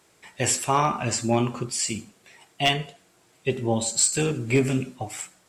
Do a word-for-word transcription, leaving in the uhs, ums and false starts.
as far as one could see, and it was still given off.